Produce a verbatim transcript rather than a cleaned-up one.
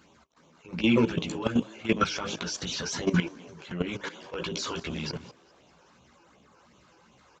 Hingegen wird die Urheberschaft des Dichters Henry Carey heute zurückgewiesen.